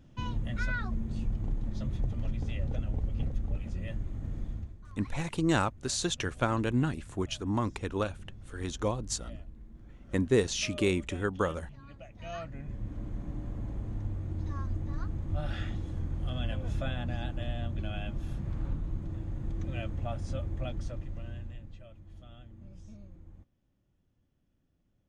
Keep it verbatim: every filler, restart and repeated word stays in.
And some, something from Ollie's ear. I don't know what we're getting from Ollie's ear. In packing up, the sister found a knife which the monk had left for his godson, and this she gave to her brother. In the back garden. I might have a fan out there. I'm going to have, I'm going to have plug, plug socket.